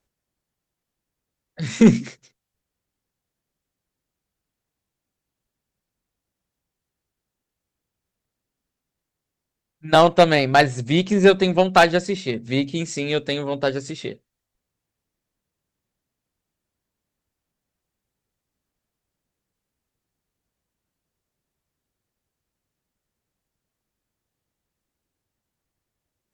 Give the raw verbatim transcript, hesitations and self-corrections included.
Não também, mas Vikings eu tenho vontade de assistir. Vikings sim, eu tenho vontade de assistir.